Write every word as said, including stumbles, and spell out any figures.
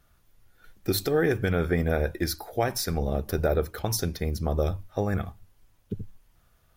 The story of Minervina is quite similar to that of Constantine's mother, Helena.